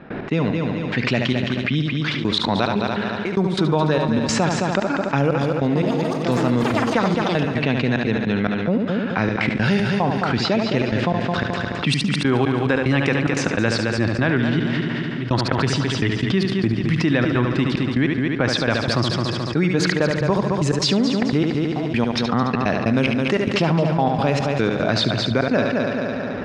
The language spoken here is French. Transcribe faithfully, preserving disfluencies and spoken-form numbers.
Théon fait claquer la pipi, pris au scandale. Et donc ce bordel ne s'arrête pas alors qu'on est dans un moment cardinal du quinquennat d'Emmanuel Macron avec une réforme cruciale qui est la réforme très très très. Tu cites l'euro d'Adrien Quatennens à l'Assemblée nationale, Olivier. Dans ce cas précis, tu l'as expliqué, les députés de la majorité qui étaient tués, pas sur la France. Oui, parce que la bordélisation, les ambiances, la majorité est clairement en reste à ce bal.